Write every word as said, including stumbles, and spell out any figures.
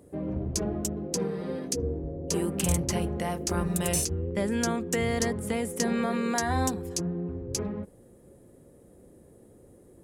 You can't take that from me. There's no bitter taste in my mouth.